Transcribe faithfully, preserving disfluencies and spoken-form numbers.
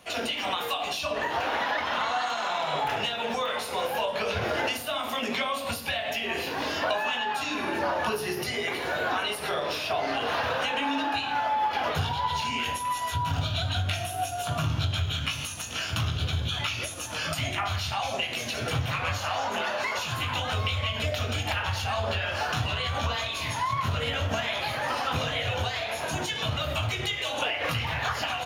Put dick on my fucking shoulder. Oh, never works, motherfucker. This song from the girl's perspective of when a dude puts his dick on his girl's shoulder. Hit me with a beat. Yeah. Dick on my shoulder, get your dick on my shoulder. She dick on the bed and get your dick on my shoulder. Put it away, put it away, put it away. Put your motherfucking dick away.